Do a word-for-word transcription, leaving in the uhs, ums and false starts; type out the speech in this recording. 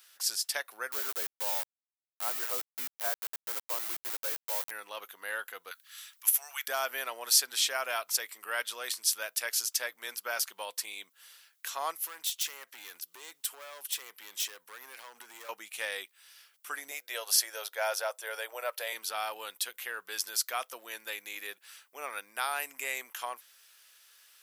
This is Tech Red Raider Baseball. I'm your host, Steve Patrick. It's been a fun weekend of baseball here in Lubbock, America. But before we dive in, I want to send a shout out and say congratulations to that Texas Tech men's basketball team. Conference champions, Big twelve championship, bringing it home to the L B K. Pretty neat deal to see those guys out there. They went up to Ames, Iowa, and took care of business, got the win they needed, went on a nine-game conference.